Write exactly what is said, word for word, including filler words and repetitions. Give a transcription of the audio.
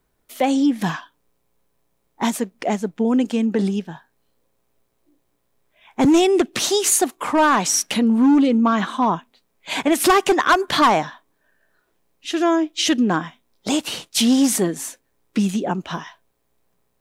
favor as a, as a born-again believer. And then the peace of Christ can rule in my heart. And it's like an umpire. Should I? Shouldn't I? Let Jesus be the umpire.